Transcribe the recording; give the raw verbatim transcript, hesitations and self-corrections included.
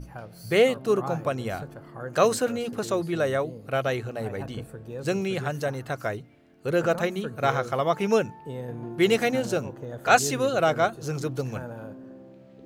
बे टुर कम्पानिया गावसोरनि फोसाव बिलाइयाव रादाय होनाय बायदि जोंनि हान्जानि थाखाय रोगाथाइनि राहा खालामाखैमोन, बेनिखायनो जों गासिबो रागा जोंजोबदोंमोन।